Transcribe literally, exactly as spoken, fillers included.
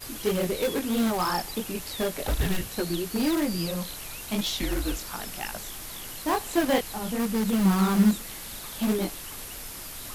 did. It would mean a lot if you took a minute to leave me a review and share this podcast. That's so that other busy moms can